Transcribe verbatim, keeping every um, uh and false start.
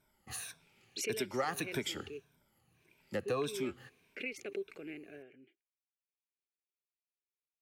It's a graphic picture that those two... Krista Putkonen Örn.